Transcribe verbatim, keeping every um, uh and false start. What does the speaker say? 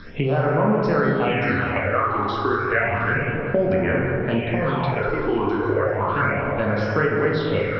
He had a momentary idea of knocking Squirt down, holding him, and pointing to the people of the court for him and a sprayed waistcoat.